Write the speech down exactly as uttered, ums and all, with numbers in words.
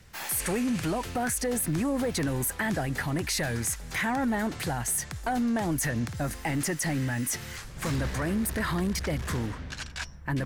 Stream blockbusters, new originals and iconic shows. Paramount Plus, a mountain of entertainment. From the brains behind Deadpool and the